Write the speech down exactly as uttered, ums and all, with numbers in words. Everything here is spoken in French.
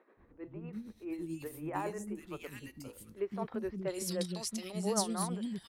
Les centres de stérilisation sont nombreux en Inde.